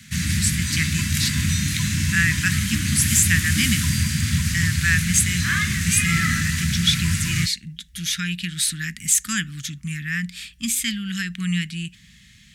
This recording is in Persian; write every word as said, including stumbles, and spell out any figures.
پوست جدید میشه و وقتی که پوست صدمه میخوره و مثل مثل حالت جوش که زیرش جوش‌هایی که رو صورت اسکار به وجود میارن، این سلول‌های بنیادی